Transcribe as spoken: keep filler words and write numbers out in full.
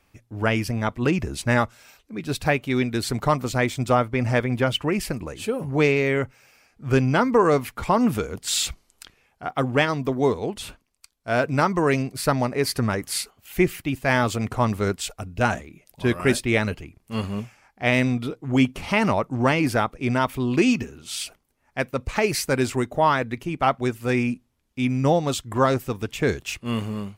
raising up leaders. Now, let me just take you into some conversations I've been having just recently, sure. where the number of converts uh, around the world, uh, numbering, someone estimates, fifty thousand converts a day to right. Christianity. Mm-hmm. And we cannot raise up enough leaders at the pace that is required to keep up with the enormous growth of the church. Mm-hmm.